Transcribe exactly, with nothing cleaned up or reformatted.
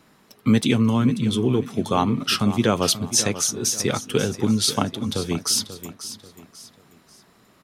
Mit ihrem neuen Soloprogramm "Schon wieder was mit Sex" ist sie aktuell bundesweit unterwegs.